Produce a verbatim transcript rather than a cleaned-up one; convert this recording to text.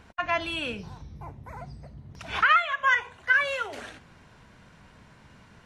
Ali. Ai, amor, caiu!